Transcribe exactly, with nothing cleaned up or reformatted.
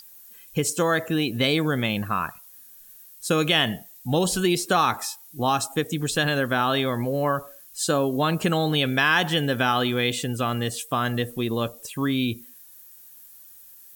Historically, they remain high. So again, most of these stocks lost fifty percent of their value or more. So one can only imagine the valuations on this fund if we look three